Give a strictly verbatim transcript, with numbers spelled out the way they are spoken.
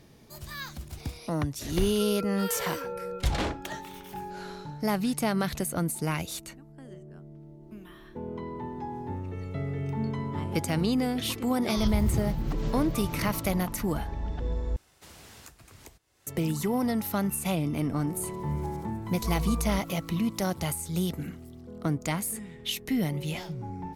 Und jeden Tag. La Vita macht es uns leicht. Vitamine, Spurenelemente und die Kraft der Natur. Billionen von Zellen in uns. Mit La Vita erblüht dort das Leben. Und das spüren wir.